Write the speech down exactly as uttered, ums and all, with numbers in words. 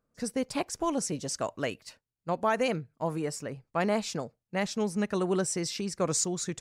because their tax policy just got leaked. Not by them, obviously, by National. National's Nicola Willis says she's got a source who